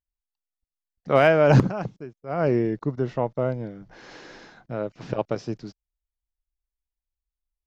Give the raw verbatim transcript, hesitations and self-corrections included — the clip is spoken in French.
Ouais, voilà, c'est ça, et coupe de champagne euh, euh, pour faire passer tout.